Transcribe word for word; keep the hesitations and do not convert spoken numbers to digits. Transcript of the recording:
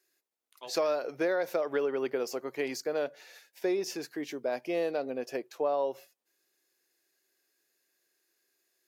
Okay. So uh, there I felt really, really good. It's like, okay, he's going to phase his creature back in. I'm going to take twelve.